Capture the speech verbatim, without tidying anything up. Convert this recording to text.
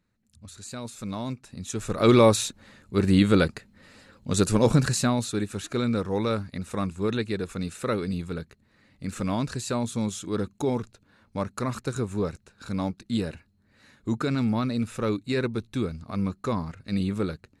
Ons gesels vanaand en so vir oulaas oor die huwelik. Ons het vanoggend gesels oor die verskillende rolle en verantwoordelikhede van die vrou in die huwelik. En vanaand gesels ons oor 'n kort maar kragtige woord genaamd eer. Hoe kan 'n man en vrou eer betoon aan mekaar in die huwelik?